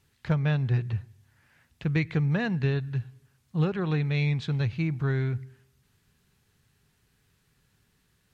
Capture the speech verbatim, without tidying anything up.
commended. To be commended literally means in the Hebrew